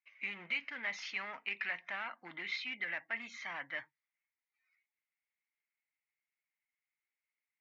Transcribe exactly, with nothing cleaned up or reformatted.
Une détonation éclata au-dessus de la palissade.